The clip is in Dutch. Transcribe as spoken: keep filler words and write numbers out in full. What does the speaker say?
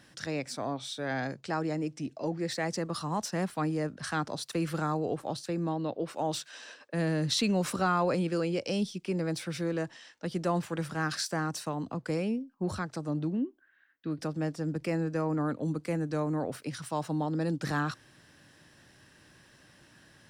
traject zoals uh, Claudia en ik die ook destijds hebben gehad. Hè, van je gaat als twee vrouwen of als twee mannen of als uh, single vrouw en je wil in je eentje je kinderwens vervullen. Dat je dan voor de vraag staat van oké, okay, hoe ga ik dat dan doen? Doe ik dat met een bekende donor, een onbekende donor of in geval van mannen met een draag?